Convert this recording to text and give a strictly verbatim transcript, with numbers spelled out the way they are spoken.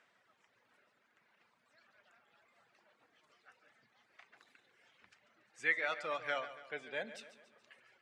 Sehr geehrter Herr Präsident,